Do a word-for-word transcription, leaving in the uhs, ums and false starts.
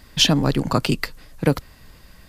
sem vagyunk, akik rögtön